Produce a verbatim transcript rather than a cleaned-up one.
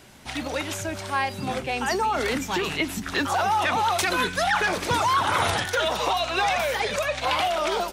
Yeah, but we're just so tired from all the games. I know, it's just, it's, it's... Oh, oh, oh, oh, oh, oh, oh, no!